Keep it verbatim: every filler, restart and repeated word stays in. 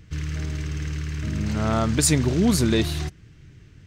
Na, ein bisschen gruselig.